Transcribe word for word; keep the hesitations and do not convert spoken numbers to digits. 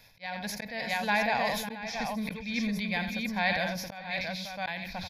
Ja, und das Wetter ist leider auch so beschissen geblieben die ganze Zeit. Also es war wirklich einfach